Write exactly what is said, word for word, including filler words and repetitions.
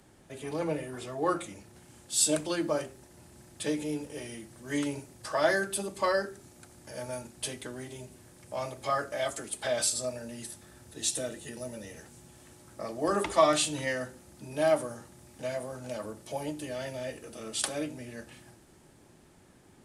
like eliminators are working simply by taking a reading prior to the part and then take a reading on the part after it passes underneath the static eliminator. A word of caution here, never, never, never point the ionite, the static meter